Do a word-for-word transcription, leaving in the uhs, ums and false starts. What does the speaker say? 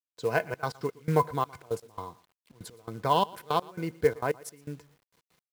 So hat man das schon immer gemacht als Mann. Und solange da Frauen nicht bereit sind,